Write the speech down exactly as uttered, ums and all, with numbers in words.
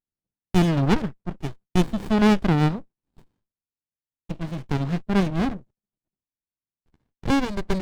el lugar, porque esa zona de trabajo, pues estamos para ayudar. Pero